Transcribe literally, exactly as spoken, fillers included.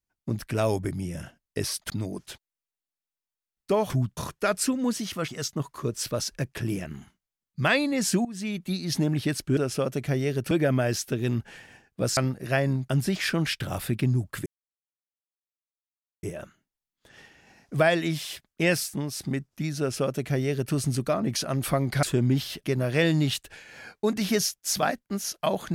Und glaube mir, es tut Not. Doch dazu muss ich erst noch kurz was erklären. Meine Susi, die ist nämlich jetzt Bürgersorte Karriere Bürgermeisterin, was dann rein an sich schon Strafe genug wäre. Weil ich erstens mit dieser Sorte Karriere-Tussen so gar nichts anfangen kann, für mich generell nicht, und ich es zweitens auch